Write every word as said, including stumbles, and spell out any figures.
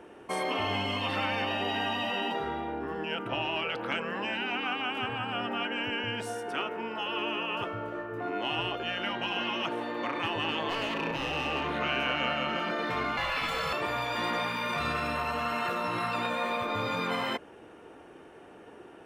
Не только ненависть одна, но и любовь брала оружие.